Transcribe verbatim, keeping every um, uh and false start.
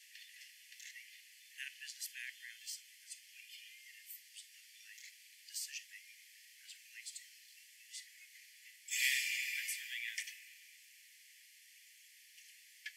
And a business background is something that's really key. It informs a lot of my decision making as it relates to using the